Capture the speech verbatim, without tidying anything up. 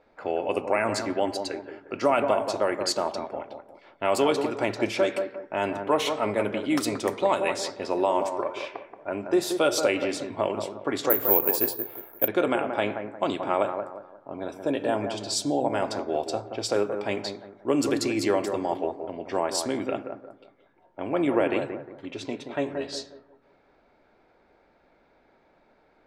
or, or the browns if you wanted to. The dried bark's a very good starting point. Now, as always, give the paint a good shake, and the brush I'm going to be using to apply this is a large brush. And this first stage is, well, it's pretty straightforward, this is. Get a good amount of paint on your palette. I'm going to thin it down with just a small amount of water, just so that the paint runs a bit easier onto the model and will dry smoother. And when you're ready, you just need to paint this